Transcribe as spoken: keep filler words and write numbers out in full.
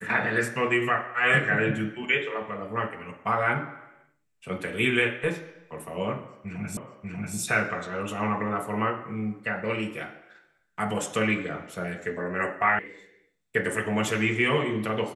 dejar el Spotify, dejar el YouTube, son las plataformas que menos pagan, son terribles, por favor. O sea, pasaros a una plataforma católica, apostólica, o sea, que por lo menos pague, que te ofrezca un buen servicio y un trato